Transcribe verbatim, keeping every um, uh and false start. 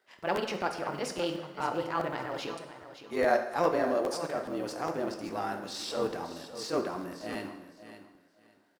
But I want to get your thoughts here on this game uh, with Alabama and L S U. Yeah, Alabama, what stuck out to me was Alabama's D-line was so dominant, so dominant. And